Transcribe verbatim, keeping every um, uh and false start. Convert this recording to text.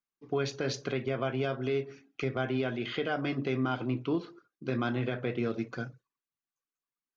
Supuesta estrella variable que varía ligeramente en magnitud de manera periódica.